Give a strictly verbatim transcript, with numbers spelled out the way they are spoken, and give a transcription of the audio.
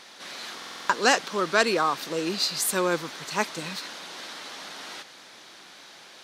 Let poor Buddy off leash. She's so overprotective.